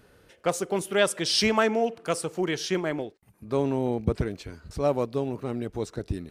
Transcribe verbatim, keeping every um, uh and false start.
ca să construiască și mai mult, ca să fure și mai mult. Domnul Bătrâncea, slavă Domnului că n-am nepoți ca tine.